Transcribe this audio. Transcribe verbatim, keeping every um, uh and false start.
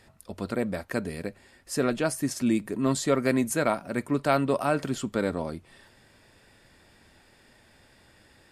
O potrebbe accadere se la Justice League non si organizzerà reclutando altri supereroi.